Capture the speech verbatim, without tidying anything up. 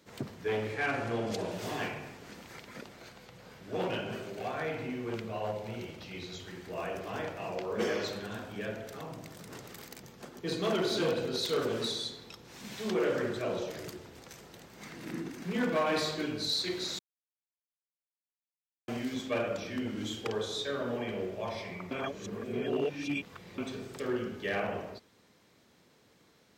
They have no more wine. Woman, why do you involve me? Jesus replied, my hour has not yet come. His mother said to the servants, do whatever he tells you. Nearby stood six used by the Jews for ceremonial washing to thirty gallons.